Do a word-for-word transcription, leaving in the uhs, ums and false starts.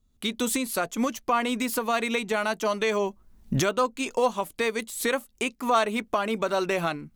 ਕੀ ਤੁਸੀਂ ਸੱਚਮੁੱਚ ਪਾਣੀ ਦੀ ਸਵਾਰੀ ਲਈ ਜਾਣਾ ਚਾਹੁੰਦੇ ਹੋ ਜਦੋਂ ਕਿ ਉਹ ਹਫ਼ਤੇ ਵਿੱਚ ਸਿਰਫ਼ ਇੱਕ ਵਾਰ ਹੀ ਪਾਣੀ ਬਦਲਦੇ ਹਨ?